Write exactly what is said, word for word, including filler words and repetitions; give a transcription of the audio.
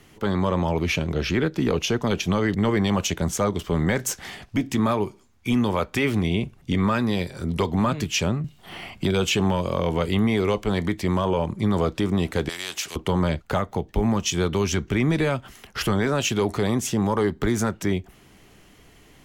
pa ne mora malo više angažirati. Ja očekujem da će novi, novi njemački kancelar, gospodin Merz, biti malo inovativniji i manje dogmatičan mm. i da ćemo ovaj, i mi Europljani biti malo inovativniji kad je riječ o tome kako pomoći da dođe primirja, što ne znači da Ukrajinci moraju priznati